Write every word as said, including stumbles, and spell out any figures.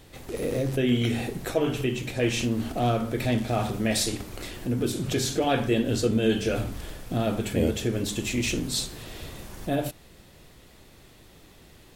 The College of Education uh, became part of Massey, and it was described then as a merger uh, between yeah. the two institutions. Uh,